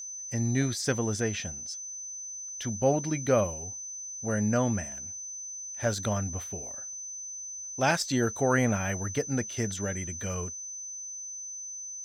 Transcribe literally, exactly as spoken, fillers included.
in new civilizations, to boldly go where no man has gone before. Last year, Corey and I were getting the kids ready to go